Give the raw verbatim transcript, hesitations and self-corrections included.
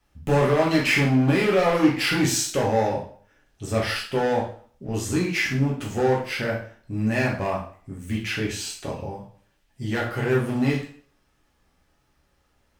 боронячи мира ойчистого, за що узичму творче неба вічистого, як ревни